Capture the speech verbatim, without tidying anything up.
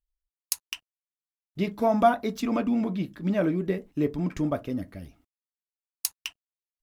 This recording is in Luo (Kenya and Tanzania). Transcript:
Gikomba e chiro maduong' mogik minyalo yude lep mtumba Kenya kae.